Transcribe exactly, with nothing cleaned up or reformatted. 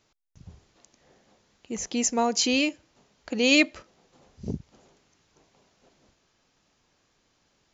кис кис молчи клип